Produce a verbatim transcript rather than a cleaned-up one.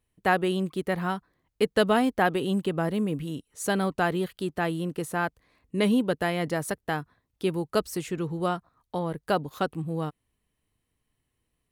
تابعین کی طرح اتباعِ تابعین کے بارے میں بھی سنہ وتاریخ کی تعیین کے ساتھ نہیں بتایا جاسکتا کہ وہ کب سے شروع ہوا اور کب ختم ہوا ۔